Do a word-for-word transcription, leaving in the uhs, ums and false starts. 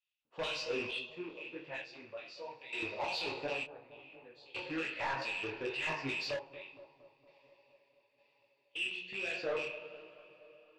Plus H two of potassium bisulfate is also formed by reaction of sulfuric acid with potassium sulfate. H two S O